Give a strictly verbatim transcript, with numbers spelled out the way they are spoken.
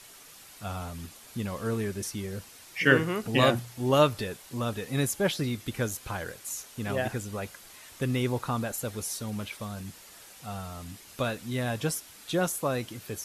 um, you know, earlier this year. Sure. Mm-hmm. Loved, yeah. loved it. Loved it. And especially because pirates, you know, yeah. because of like the naval combat stuff was so much fun. Um, but yeah, just, just like if it's